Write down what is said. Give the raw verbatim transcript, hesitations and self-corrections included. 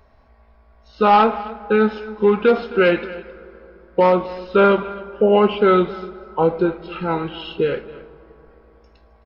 South is Coulter Street, but serves portions of the township.